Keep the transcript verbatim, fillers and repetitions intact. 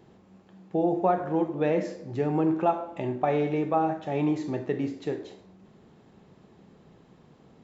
Poh Huat Road West, German Club and Paya Lebar Chinese Methodist Church.